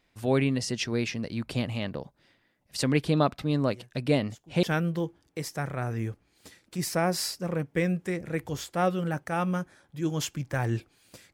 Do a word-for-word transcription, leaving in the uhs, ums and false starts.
avoiding a situation that you can't handle. If somebody came up to me and like, again, hey, escuchando esta radio, quizás de repente recostado en la cama de un hospital,